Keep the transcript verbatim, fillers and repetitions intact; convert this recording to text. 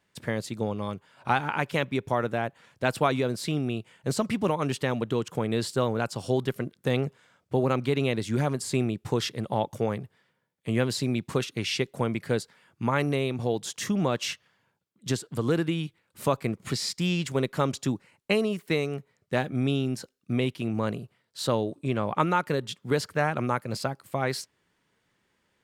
transparency going on. I, I can't be a part of that. That's why you haven't seen me. And some people don't understand what Dogecoin is still, and that's a whole different thing. But what I'm getting at is you haven't seen me push an altcoin, and you haven't seen me push a shitcoin because my name holds too much just validity, fucking prestige when it comes to anything that means making money. So, you know, I'm not going to risk that. I'm not going to sacrifice